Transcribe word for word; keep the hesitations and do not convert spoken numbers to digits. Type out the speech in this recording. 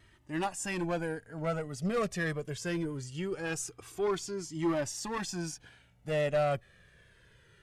They're not saying whether whether it was military, but they're saying it was U S forces, U S sources that uh,